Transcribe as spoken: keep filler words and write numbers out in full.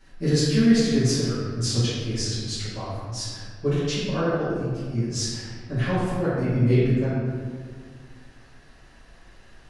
It is curious to consider, in such a case as Mister Boffin's, what a cheap article ink is, and how far it may be made to go.